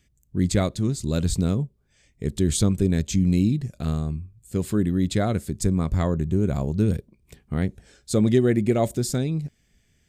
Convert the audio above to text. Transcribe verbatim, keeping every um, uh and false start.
reach out to us. Let us know. If there's something that you need, um, feel free to reach out. If it's in my power to do it, I will do it. All right. So I'm going to get ready to get off this thing.